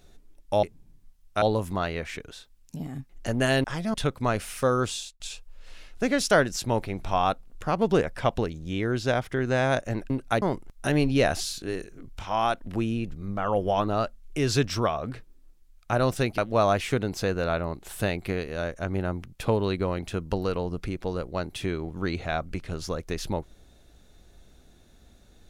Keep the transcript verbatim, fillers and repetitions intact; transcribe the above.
all, all of my issues. Yeah. And then I don't took my first, I think I started smoking pot probably a couple of years after that. And I don't, I mean, yes, pot, weed, marijuana is a drug. I don't think, well, I shouldn't say that I don't think. I, I mean, I'm totally going to belittle the people that went to rehab because, like, they smoked